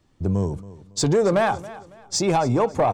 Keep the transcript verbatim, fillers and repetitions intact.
the move. So do the math. See how you'll profit.